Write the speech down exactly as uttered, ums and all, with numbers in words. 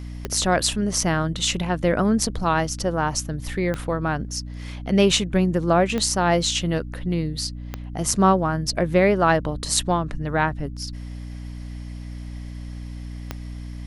that starts from the sound should have their own supplies to last them three or four months, and they should bring the largest sized Chinook canoes, as small ones are very liable to swamp in the rapids.